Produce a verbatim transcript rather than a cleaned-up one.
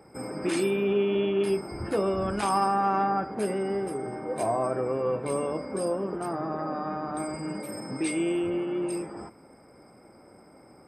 বিশ্বনাথে করহ প্রণাম।